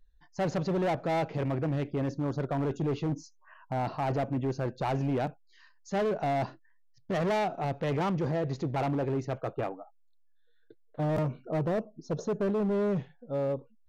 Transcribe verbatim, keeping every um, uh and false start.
Sir सबसे पहले आपका खैर मकदम है केएनएस में, और सर कांग्रेचुलेशंस, आज आपने जो सर चार्ज लिया। सर आ, पहला पैगाम जो है डिस्ट्रिक्ट बारामूला के लिए आपका क्या होगा? आदाब। सबसे पहले मैं